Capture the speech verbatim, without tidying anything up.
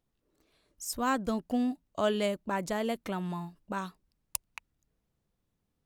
Swa donkun ɔlɛ kpaja lɛ klamɔ kpa.